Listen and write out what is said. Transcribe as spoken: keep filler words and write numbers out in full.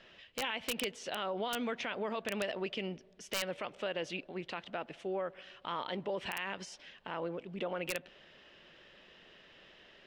Yeah, I think it's uh, one. We're trying. We're hoping that we can stay on the front foot, as we, we've talked about before, uh, in both halves. Uh, we we don't want to get a